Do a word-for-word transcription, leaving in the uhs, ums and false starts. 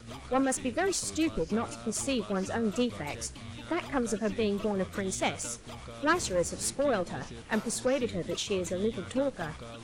One must be very stupid not to perceive one's own defects. That comes of her being born a princess. Flatterers have spoiled her, and persuaded her that she is a little talker.